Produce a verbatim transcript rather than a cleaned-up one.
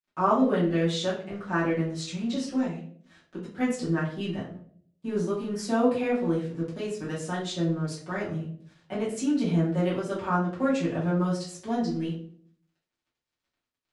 All the windows shook and clattered in the strangest way, but the prince did not heed them. He was looking so carefully for the place where the sun shone most brightly, and it seemed to him that it was upon the portrait of a most splendid lady.